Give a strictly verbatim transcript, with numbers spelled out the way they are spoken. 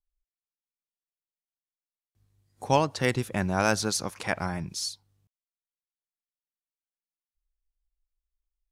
Qualitative analysis of cations.